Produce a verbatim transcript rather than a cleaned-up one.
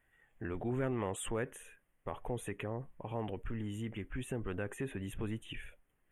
Le Gouvernement souhaite, par conséquent, rendre plus lisible et plus simple d'accès ce dispositif.